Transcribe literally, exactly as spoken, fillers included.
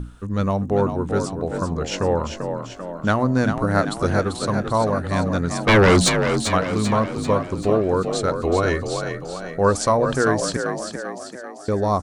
men on board were visible from the shore. Now and then perhaps the head of some taller hand than his fellows might loom up above the bulwarks at the waist, or a solitary sail aloft